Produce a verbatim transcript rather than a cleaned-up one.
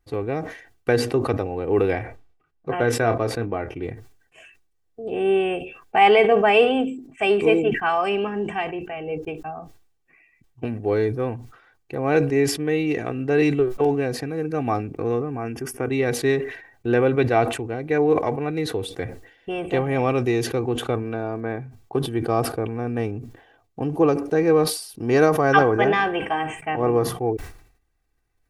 हो गया, पैसे तो खत्म हो गए, उड़ गए। तो पैसे अच्छा। आपस में बांट लिए। ये पहले तो भाई सही तो से सिखाओ, ईमानदारी पहले सिखाओ। वही तो, कि हमारे देश में ही अंदर ही लोग ऐसे ना जिनका मान वो होता है, मानसिक स्तर ही ऐसे लेवल पे जा चुका है, क्या वो अपना नहीं सोचते ये कि तो भाई है। हमारा देश का कुछ करना है, हमें कुछ विकास करना है, नहीं। उनको लगता है कि बस मेरा फायदा हो जाए अपना विकास और करना बस है। हो गया।